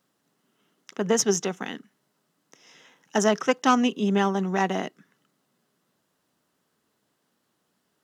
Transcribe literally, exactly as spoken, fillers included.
But this was different. As I clicked on the email and read it,